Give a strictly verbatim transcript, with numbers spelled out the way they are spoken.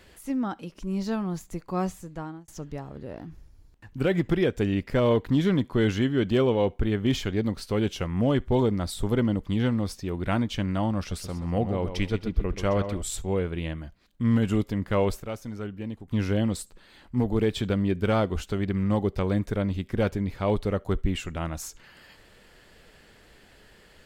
i književnosti koja se danas objavljuje. Dragi prijatelji, kao književnik koji je živio i djelovao prije više od jednog stoljeća, moj pogled na suvremenu književnost je ograničen na ono što sam, sam mogao čitati, čitati i proučavati u svoje vrijeme. Međutim, kao strastveni zaljubljenik u književnost, mogu reći da mi je drago što vidim mnogo talentiranih i kreativnih autora koji pišu danas.